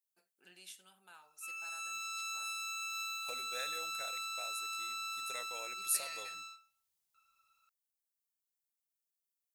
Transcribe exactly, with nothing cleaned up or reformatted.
lixo normal, separadamente, claro. Óleo velho é um cara que passa aqui, que troca óleo e pro pega. sabão.